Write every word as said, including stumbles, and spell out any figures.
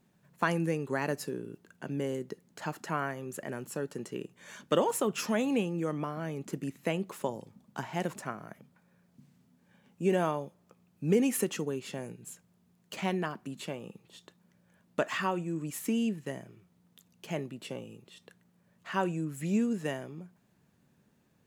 finding gratitude amid tough times and uncertainty, but also training your mind to be thankful ahead of time. You know, many situations cannot be changed, but how you receive them can be changed. How you view them